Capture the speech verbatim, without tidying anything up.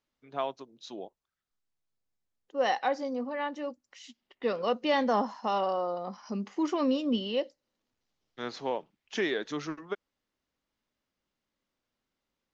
他要这么做。对，而且你会让这个是整个变得很很扑朔迷离。没错，这也就是为